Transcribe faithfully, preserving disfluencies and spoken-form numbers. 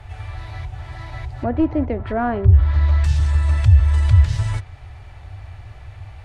What do you think they're drawing?